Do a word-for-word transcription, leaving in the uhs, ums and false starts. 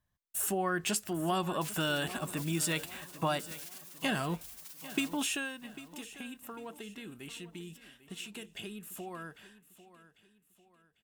for just the love of the of the music, but you know, people should get paid for what they do. They should be they should get paid for